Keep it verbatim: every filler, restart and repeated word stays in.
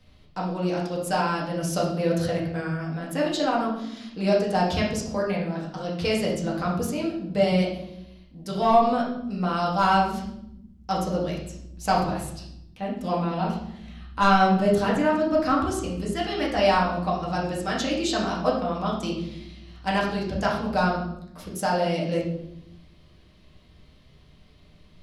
אמרו לי, את רוצה לנסות להיות חלק מה, מהצוות שלנו, להיות את ה-Campus Coordinator, הרכזת לקמפוסים, בדרום מערב ארצות הברית, Southwest, כן? דרום מערב. Um, והתחלתי לעבוד בקמפוסים, וזה באמת היה המקום, אבל בזמן שהייתי שם, עוד פעם אמרתי, אנחנו התפתחנו גם קבוצה ל... ל-